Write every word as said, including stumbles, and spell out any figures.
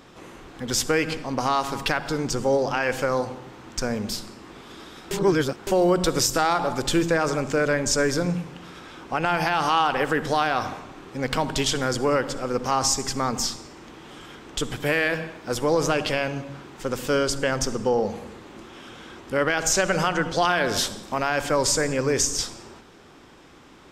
and to speak on behalf of captains of all A F L teams. Forward to the start of the two thousand thirteen season, I know how hard every player in the competition has worked over the past six months to prepare as well as they can for the first bounce of the ball. There are about seven hundred players on A F L senior lists.